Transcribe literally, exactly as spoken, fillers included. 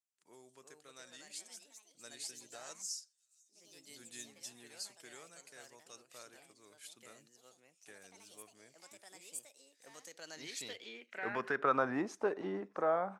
eu botei para analista, analista de dados, do de, de, de nível superior, né, que é voltado para a área que eu estou estudando, que é desenvolvimento. Eu botei para analista e eu botei para analista e para eu botei para analista e para